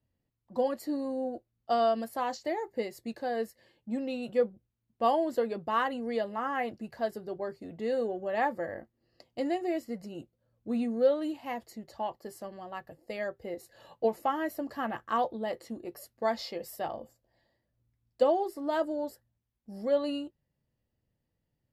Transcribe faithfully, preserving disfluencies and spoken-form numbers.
going to a massage therapist because you need your bones or your body realigned because of the work you do or whatever. And then there's the deep, where you really have to talk to someone like a therapist or find some kind of outlet to express yourself. Those levels really